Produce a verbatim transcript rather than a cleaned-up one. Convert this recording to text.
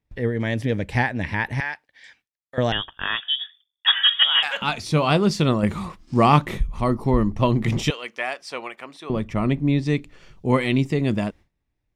It reminds me of a Cat in the Hat hat. Or like... I, so I listen to like rock, hardcore, and punk and shit like that. So when it comes to electronic music or anything of that,